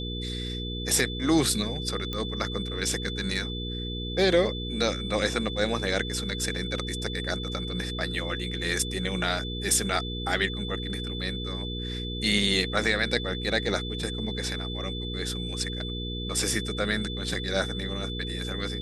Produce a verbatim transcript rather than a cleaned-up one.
ese plus, ¿no? Sobre todo por las controversias que ha tenido. Pero no, no, eso no podemos negar que es un excelente artista que canta tanto en español, inglés, tiene una, es una hábil con cualquier instrumento y prácticamente cualquiera que la escucha es como que se enamora un poco de su música, ¿no? No sé si tú también con Shakira has tenido una experiencia, algo así.